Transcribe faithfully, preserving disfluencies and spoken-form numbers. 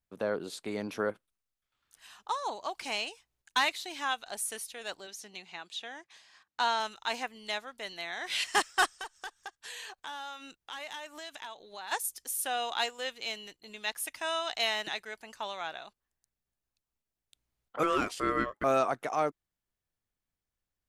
there at the skiing trip. Oh, okay. I actually have a sister that lives in New Hampshire. Um, I have never been there. Um, I, I live out west, so I live in New Mexico and I grew up in Colorado. Uh, I, I